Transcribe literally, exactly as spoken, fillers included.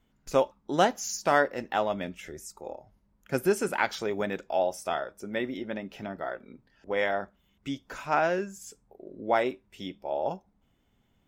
So let's start in elementary school, because this is actually when it all starts, and maybe even in kindergarten, where because white people